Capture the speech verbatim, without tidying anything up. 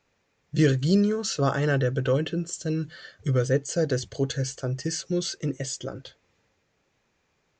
Virginius war einer der bedeutendsten Übersetzer des Protestantismus in Estland.